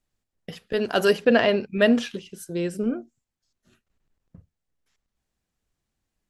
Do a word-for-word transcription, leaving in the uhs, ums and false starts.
Ich bin, also ich bin ein menschliches Wesen.